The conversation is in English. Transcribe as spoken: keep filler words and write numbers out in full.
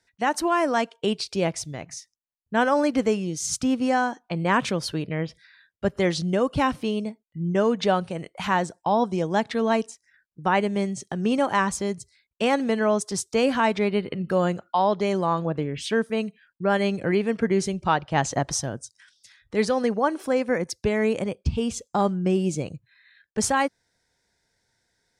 That's why I like H D X Mix. Not only do they use stevia and natural sweeteners, but there's no caffeine, no junk, and it has all the electrolytes, vitamins, amino acids, and minerals to stay hydrated and going all day long, whether you're surfing, running, or even producing podcast episodes. There's only one flavor, it's berry, and it tastes amazing. Besides